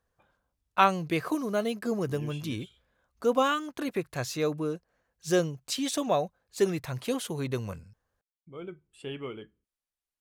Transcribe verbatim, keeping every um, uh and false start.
आं बेखौ नुनानै गोमोदोंमोन दि गोबां ट्रेफिक थासेयावबो जों थि समाव जोंनि थांखियाव सौहैदोंमोन!